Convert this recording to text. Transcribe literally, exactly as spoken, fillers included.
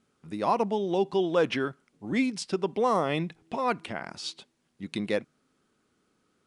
The Audible Local Ledger Reads to the Blind podcast. You can get